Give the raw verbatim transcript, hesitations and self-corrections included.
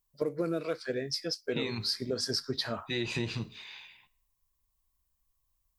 por buenas referencias, pero Sí, sí los he escuchado. sí, sí.